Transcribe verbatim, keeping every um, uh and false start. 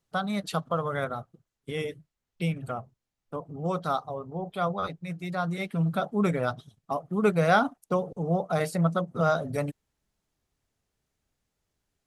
था नहीं है छप्पर वगैरह, ये टीन का। तो वो था, और वो क्या हुआ, इतनी तेज आंधी है कि उनका उड़ गया। और उड़ गया तो वो ऐसे मतलब अ,